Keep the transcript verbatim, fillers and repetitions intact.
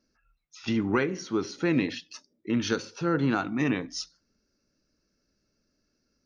The race was finished in just thirty-nine minutes.